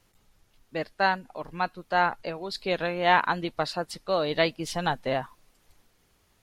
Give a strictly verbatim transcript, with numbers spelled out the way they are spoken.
Bertan, hormatuta, eguzki erregea handik pasatzeko eraiki zen atea.